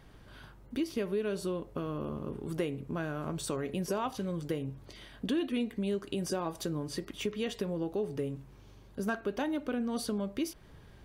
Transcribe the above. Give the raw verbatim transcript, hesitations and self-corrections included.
Після виразу uh, в день, I'm sorry, in the afternoon в день. Do you drink milk in the afternoon? Чи п'єш ти молоко в день? Знак питання переносимо після